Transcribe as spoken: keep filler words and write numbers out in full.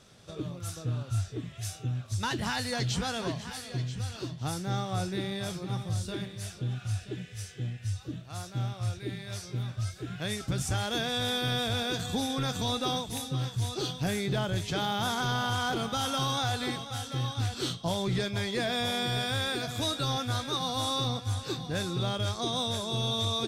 من حالی اکبر با انا علی ابن حسین انا علی ابن ای پسر خون خدا ای در کربلا علی آینه خدا نما دلبر آ